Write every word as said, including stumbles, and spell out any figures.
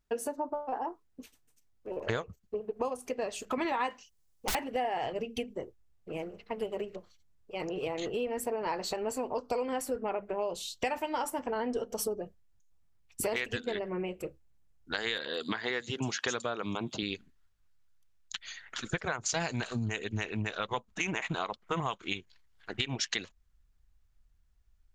فلسفة بقى ايوه. بتبوظ كده شو كمان العدل. العدل ده غريب جدا، يعني حاجة غريبة. يعني يعني ايه مثلا علشان مثلا قطة لونها اسود ما ربيهاش؟ تعرف ان انا اصلا كان عندي قطة سودا، هي سألت جدا دي لما ماتت. لا هي ما هي دي المشكله بقى لما انت في الفكره نفسها ان ان ان ان رابطين احنا رابطينها بايه. دي المشكله.